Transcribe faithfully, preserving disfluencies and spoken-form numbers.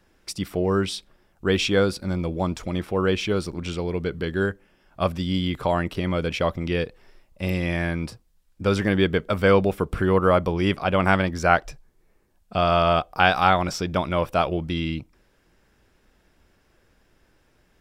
sixty-fours ratios, and then the one twenty-four ratios, which is a little bit bigger, of the Yee Yee car and camo that y'all can get. And those are going to be a bit available for pre-order, I believe. I don't have an exact, uh, I, I honestly don't know if that will be